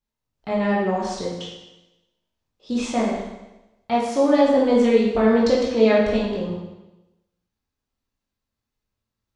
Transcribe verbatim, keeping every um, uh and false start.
and I've lost it," he said, as soon as the misery permitted clear thinking.